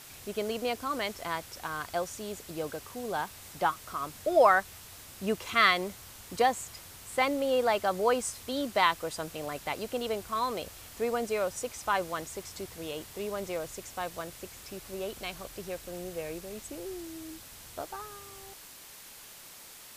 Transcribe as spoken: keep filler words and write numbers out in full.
You can leave me a comment at uh, elsies yoga kula dot com, or you can just send me like a voice feedback or something like that. You can even call me, three one zero, six five one, six two three eight, three one zero, six five one, six two three eight, and I hope to hear from you very, very soon. Bye-bye.